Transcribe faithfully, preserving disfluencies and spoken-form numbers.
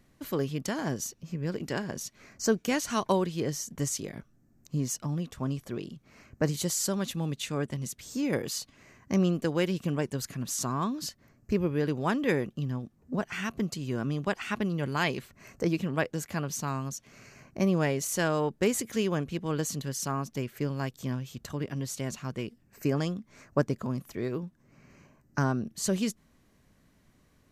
Hopefully he does. He really does. So guess how old he is this year? He's only twenty-three, but he's just so much more mature than his peers. I mean, the way that he can write those kind of songs, people really wondered, you know, what happened to you? I mean, what happened in your life that you can write this kind of songs? Anyway, so basically when people listen to his songs, they feel like, you know, he totally understands how they're feeling, what they're going through. Um, so he's